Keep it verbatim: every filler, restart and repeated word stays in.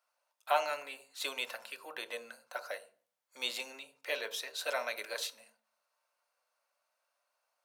आं आंनि जिउनि थांखिखौ दैदेननो थाखाय मिजिंनि फेलेबसे सोरां नागिरगासिनो।